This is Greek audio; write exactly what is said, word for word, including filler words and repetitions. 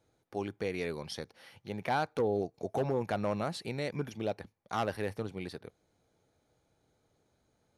πολύ περίεργων σετ. Γενικά το, ο common κανόνας είναι μην τους μιλάτε. Αν δεν χρειαστεί να τους μιλήσετε.